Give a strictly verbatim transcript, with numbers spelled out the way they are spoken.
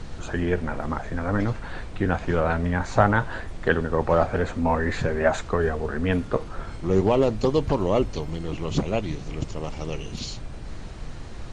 conseguir nada más y nada menos que una ciudadanía sana, que lo único que puede hacer es morirse de asco y aburrimiento. Lo igualan todo por lo alto, menos los salarios de los trabajadores.